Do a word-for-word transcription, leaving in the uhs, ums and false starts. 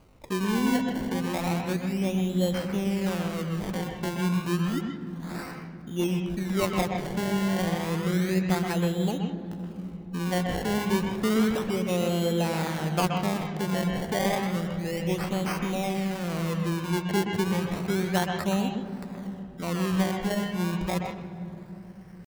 votre réalisation il y a eu plusieurs actions menées parallèlement. La première des choses sur la vacance commerciale, le recensement des locaux commerciaux vacants, la mise en place d'une plateforme